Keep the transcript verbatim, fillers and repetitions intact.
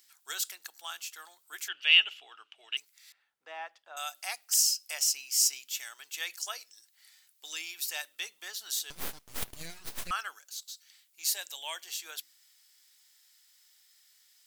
Risk and Compliance Journal, Richard Vandeford reporting that uh, ex-S E C Chairman Jay Clayton believes that big businesses use China risks. He said the largest U S